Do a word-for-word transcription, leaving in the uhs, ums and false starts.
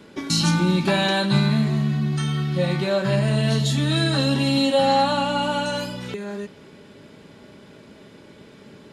시간은 해결해 주리라.